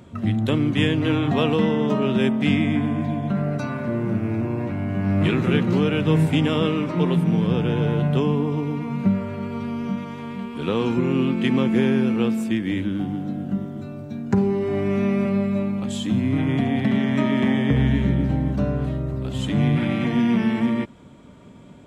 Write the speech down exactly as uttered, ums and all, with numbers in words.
Y también el valor de Pi y el recuerdo final por los muertos de la última guerra civil. Así, así.